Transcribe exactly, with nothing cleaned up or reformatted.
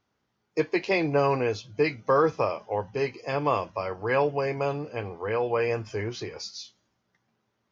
It became known as Big Bertha or Big Emma by railwaymen and railway enthusiasts.